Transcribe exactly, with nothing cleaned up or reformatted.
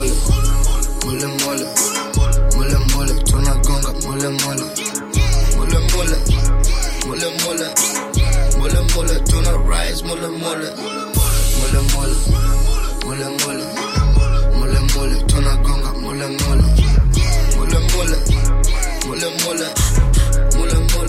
Mole mole, mole mole, tunagonga mole mole, mole mole, mole mole, mole mole, tuna rise mole mole, mole mole, mole mole, mole mole, tunagonga mole mole, mole mole, mole mole, mole mole.